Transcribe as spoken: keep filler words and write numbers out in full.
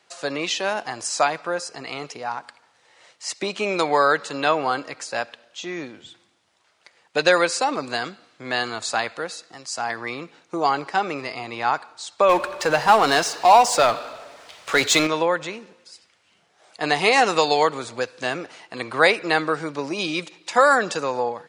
Phoenicia and Cyprus and Antioch, speaking the word to no one except Jews. But there were some of them, men of Cyprus and Cyrene, who on coming to Antioch spoke to the Hellenists also, preaching the Lord Jesus. And the hand of the Lord was with them, and a great number who believed turned to the Lord.